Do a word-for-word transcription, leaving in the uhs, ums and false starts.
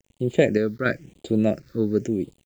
in fact, they were bribed to not overdo it.